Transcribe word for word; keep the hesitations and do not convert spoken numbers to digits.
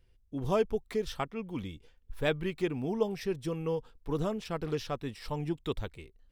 উভয় পক্ষের শাটলগুলি, ফ্যাব্রিকের মূল অংশের জন্য প্রধান শাটলের সাথে সংযুক্ত থাকে।